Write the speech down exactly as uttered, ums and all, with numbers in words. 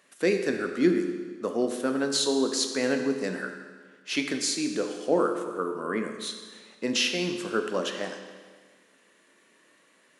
Faith in her beauty, the whole feminine soul expanded within her. She conceived a horror for her merinos, and shame for her plush hat.